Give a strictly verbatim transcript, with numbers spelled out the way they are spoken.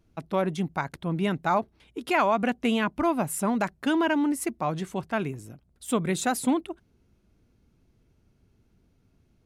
relatório de impacto ambiental e que a obra tenha a aprovação da Câmara Municipal de Fortaleza. Sobre este assunto,